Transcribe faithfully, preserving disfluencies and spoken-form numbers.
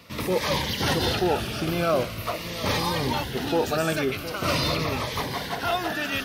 Puk, puk, sini kau. Hmm, puk, mana lagi? Hmm.